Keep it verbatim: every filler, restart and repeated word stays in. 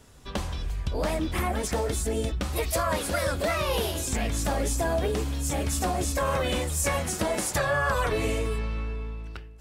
When parents go to sleep, the toys will play. Sex Toy Story, Sex Toy Story, Sex Toy Story.